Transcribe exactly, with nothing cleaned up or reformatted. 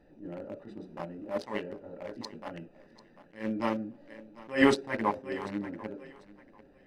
you know, a Christmas bunny, uh, sorry, an Easter bunny. And um, they used to take it off the loom and put it